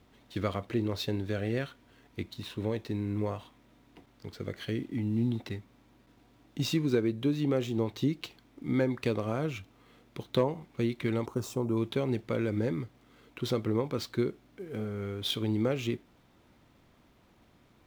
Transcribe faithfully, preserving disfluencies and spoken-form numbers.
qui va rappeler une ancienne verrière et qui souvent était noire. Donc ça va créer une unité. Ici vous avez deux images identiques, même cadrage. Pourtant, vous voyez que l'impression de hauteur n'est pas la même, tout simplement parce que euh, sur une image, j'ai